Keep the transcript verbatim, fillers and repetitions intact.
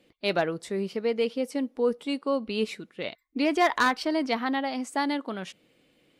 এবার উৎস হিসেবে দেখিয়েছেন পৈতৃক ও বিয়ে সূত্রে। দুই হাজার আট সালে জাহানারা এহসানের কোনো